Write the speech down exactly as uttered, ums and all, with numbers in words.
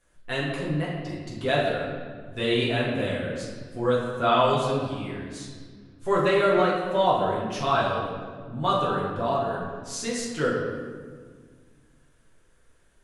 and connected together, they and theirs, for a thousand years. For they are like father and child, mother and daughter, sister